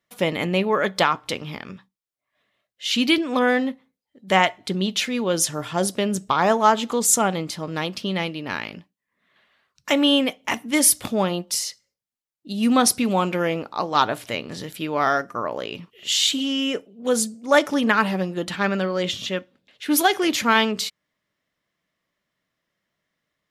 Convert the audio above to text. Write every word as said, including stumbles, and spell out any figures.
and they were adopting him. She didn't learn that Dmitri was her husband's biological son until nineteen ninety-nine. I mean, at this point, you must be wondering a lot of things if you are a girly. She was likely not having a good time in the relationship. She was likely trying to